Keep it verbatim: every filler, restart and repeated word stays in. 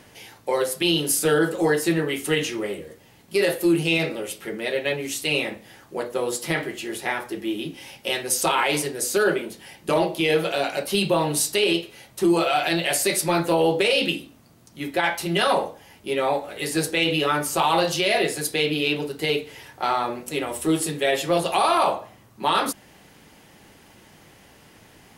or it's being served, or it's in a refrigerator. Get a food handler's permit and understand what those temperatures have to be and the size and the servings. Don't give a, a T-bone steak to a, a six-month-old baby. You've got to know, you know, is this baby on solids yet? Is this baby able to take, um, you know, fruits and vegetables? Oh, mom's